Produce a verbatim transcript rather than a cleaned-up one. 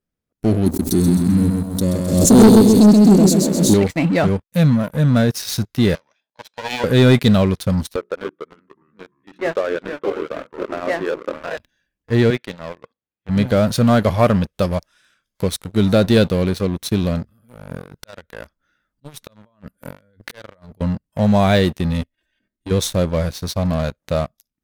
puhuttiin, mutta... Joo, joo. joo. En, mä, en mä itse asiassa tiedä, koska ei, ei ole ikinä ollut semmoista, että nyt, nyt, nyt istutaan ja nyt puhutaan nämä asiat näin. Ei ole ikinä ollut. Ja mikä se on aika harmittava, koska kyllä tämä tieto olisi ollut silloin äh, tärkeä. Muistan vaan äh, kerran, kun oma äitini jossain vaiheessa sanoi, että